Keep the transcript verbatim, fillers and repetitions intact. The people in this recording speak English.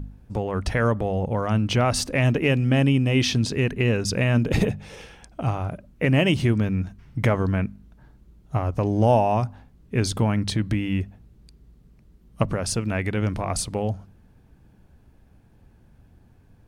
or terrible or unjust, and in many nations it is. And uh, in any human government, uh, the law is going to be oppressive, negative, impossible,